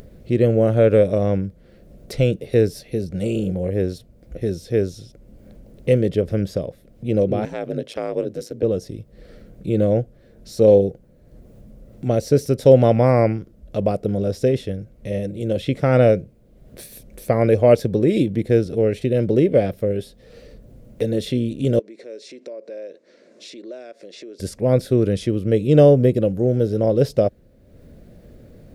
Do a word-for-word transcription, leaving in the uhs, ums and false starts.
He didn't want her to um, taint his his name or his his his image of himself, you know, by having a child with a disability, you know. So my sister told my mom about the molestation, and, you know, she kind of f- found it hard to believe because, or she didn't believe it at first. And then she, you know, because she thought that she left and she was disgruntled and she was making, you know, making up rumors and all this stuff.